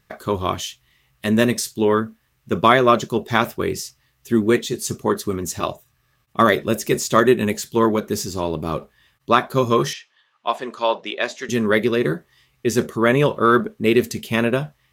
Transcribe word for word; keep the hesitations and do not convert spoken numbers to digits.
Kohosh, and then explore the biological pathways through which it supports women's health. All right, let's get started and explore what this is all about. Black cohosh, often called the estrogen regulator, is a perennial herb native to Canada